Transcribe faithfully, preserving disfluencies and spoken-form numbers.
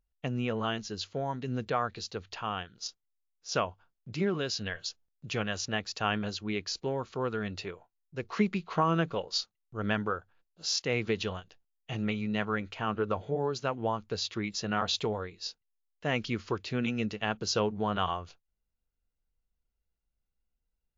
and the alliances formed in the darkest of times. So, dear listeners, join us next time as we explore further into the creepy chronicles. Remember, stay vigilant, and may you never encounter the horrors that walk the streets in our stories. Thank you for tuning into episode one of